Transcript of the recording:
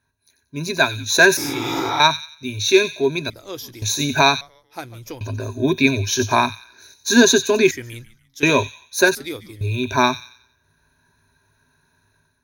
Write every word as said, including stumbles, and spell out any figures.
民进党以三十点一趴领先国民党的二十点四一趴和民众党的五点五四趴，执政市中立选民只有三十六点零一趴。